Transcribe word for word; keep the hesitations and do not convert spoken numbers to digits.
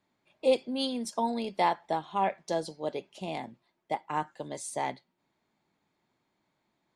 "It means only that the heart does what it can," the alchemist said.